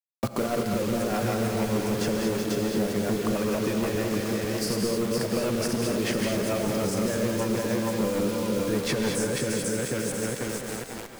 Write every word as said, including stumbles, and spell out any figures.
Akorát velmi ráda nemohli začali nějakou kvalitativně co do kapela myslím zavyšovat a vlastně nemohli čelit